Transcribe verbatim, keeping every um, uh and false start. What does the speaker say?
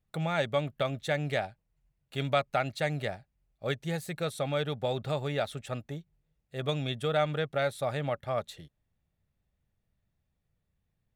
ଏକ୍‌ମା ଏବଂ ଟଙ୍ଗଚାଙ୍ଗ୍ୟା କିମ୍ବା ତାନଚାଙ୍ଗ୍ୟା ଐତିହାସିକ ସମୟରୁ ବୌଦ୍ଧ ହୋଇ ଆସୁଛନ୍ତି ଏବଂ ମିଜୋରାମରେ ପ୍ରାୟ ଶହେ ମଠ ଅଛି ।